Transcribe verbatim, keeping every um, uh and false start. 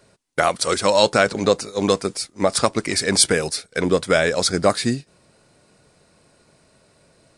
Nou, sowieso altijd omdat, omdat het maatschappelijk is en speelt. En omdat wij als redactie